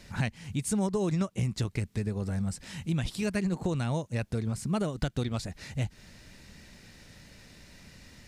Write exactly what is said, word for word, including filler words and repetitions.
はい、いつも通りの延長決定でございます。今弾き語りのコーナーをやっております。まだ歌っておりません。え